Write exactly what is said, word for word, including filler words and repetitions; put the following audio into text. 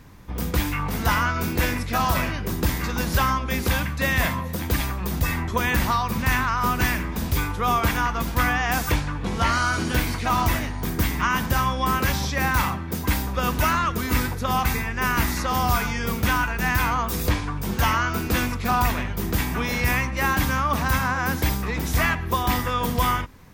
London's calling to the zombies of death. Quit holding out and draw another breath. London's calling, I don't want to shout, but while we were talking I saw you nodded out. London's calling, we ain't got no highs except for the one